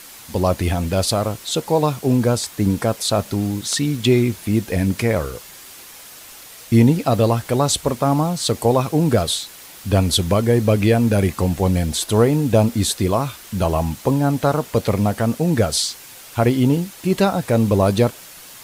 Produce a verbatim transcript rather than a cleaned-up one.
Pelatihan Dasar Sekolah Unggas Tingkat satu C J Feed and Care. Ini adalah kelas pertama Sekolah Unggas dan sebagai bagian dari komponen strain dan istilah dalam pengantar peternakan unggas. Hari ini kita akan belajar